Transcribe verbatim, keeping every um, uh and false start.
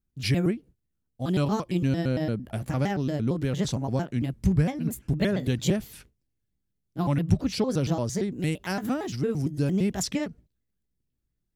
Jerry, on aura une, euh, à travers l'aubergiste, on va avoir une poubelle, une poubelle de Jeff. Donc, on a beaucoup de choses à jaser, mais avant, je veux vous donner, parce que